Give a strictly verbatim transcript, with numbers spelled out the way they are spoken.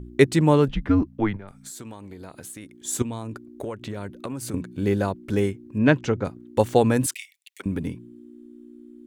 ꯏꯇꯤꯃꯣꯂꯣꯖꯤꯀꯦꯜ ꯑꯣꯏꯅ ꯁꯨꯃꯥꯡ ꯂꯤꯂꯥ ꯑꯁꯤ ꯁꯨꯃꯥꯡ, ꯀꯣꯔꯠꯌꯥꯔꯗ ꯑꯃꯁꯨꯡ ꯂꯤꯂꯥ ꯄ꯭ꯂꯦ ꯅꯠꯇ꯭ꯔꯒ ꯄꯔꯐꯣꯃꯦꯟꯁꯀꯤ ꯑꯄꯨꯟꯕꯅꯤ꯫